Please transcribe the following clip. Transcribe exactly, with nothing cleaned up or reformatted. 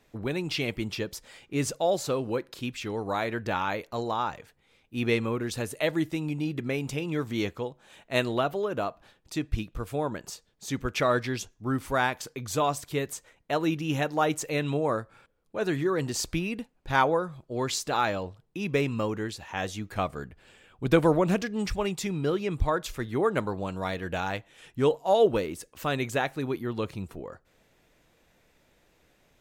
Winning championships is also what keeps your ride or die alive. eBay Motors has everything you need to maintain your vehicle and level it up to peak performance. Superchargers, roof racks, exhaust kits, L E D headlights, and more. Whether you're into speed, power, or style, eBay Motors has you covered. With over one hundred twenty-two million parts for your number one ride or die, you'll always find exactly what you're looking for.